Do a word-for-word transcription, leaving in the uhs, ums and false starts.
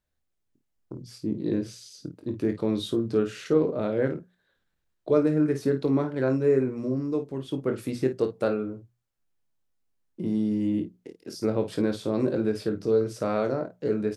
Así es. Y te consulto yo, a ver, ¿cuál es el desierto más grande del mundo por superficie total? Y es- las opciones son el desierto del Sahara, el